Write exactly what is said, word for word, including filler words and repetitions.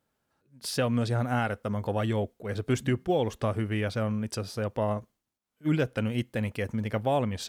se on myös ihan äärettömän kova joukkue ja se pystyy puolustamaan hyvin ja se on itse asiassa jopa yllättänyt ittenikin, että mitenkä valmis